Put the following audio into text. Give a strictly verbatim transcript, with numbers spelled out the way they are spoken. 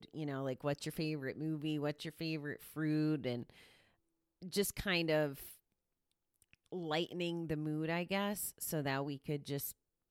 you know, like, what's your favorite movie? What's your favorite fruit? And just kind of lightening the mood, I guess, so that we could just